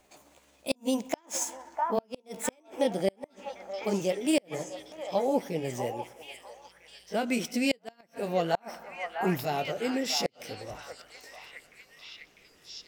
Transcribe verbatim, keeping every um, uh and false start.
En min kas var in ett cent drin und gelehrt, auch in den Sinn. So habe ich zwei Tage überlacht und Vater in den Scheck gebracht.